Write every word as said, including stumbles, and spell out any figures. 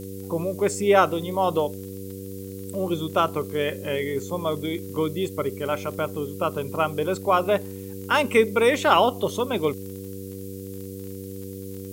Comunque sia, ad ogni modo, un risultato che eh, somma gol dispari che lascia aperto il risultato a entrambe le squadre. Anche il Brescia ha otto somme gol